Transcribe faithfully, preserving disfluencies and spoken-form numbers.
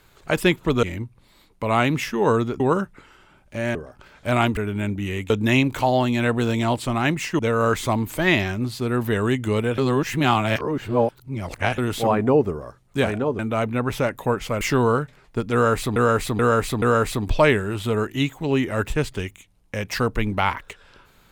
I think, for the game. But I'm sure that we're, and, and I'm at an N B A, the name calling and everything else, and I'm sure there are some fans that are very good at the Well, well, I know there are. Yeah, I know that. And I've never sat courtside. Sure that there are some, there are some, there are some, there are some players that are equally artistic at chirping back.